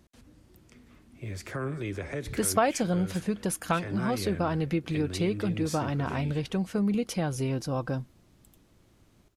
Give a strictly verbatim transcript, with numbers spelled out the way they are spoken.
Des Weiteren verfügt das Krankenhaus über eine Bibliothek und über eine Einrichtung für Militärseelsorge.